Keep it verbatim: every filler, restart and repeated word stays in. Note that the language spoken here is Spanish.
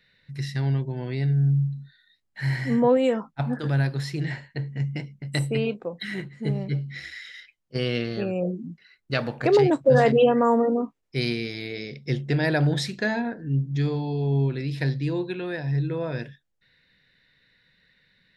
que sea uno como bien Movido. apto para cocina. Sí, pues. Eh, ya, pues, ¿Qué más ¿cachai? nos Entonces, quedaría más o menos? eh, el tema de la música, yo le dije al Diego que lo vea, él lo va a ver.